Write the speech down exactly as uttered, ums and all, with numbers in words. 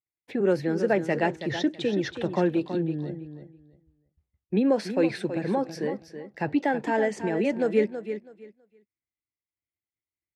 Potrafił rozwiązywać zagadki szybciej niż ktokolwiek inny. Mimo swoich supermocy, kapitan Thales miał jedno wielkie